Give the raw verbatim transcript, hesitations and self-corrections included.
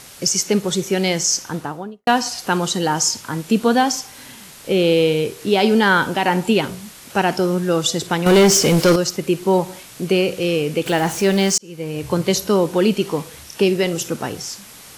existen posiciones antagónicas, estamos en las antípodas eh, y hay una garantía para todos los españoles en todo este tipo de eh, declaraciones y de contexto político que vive nuestro país.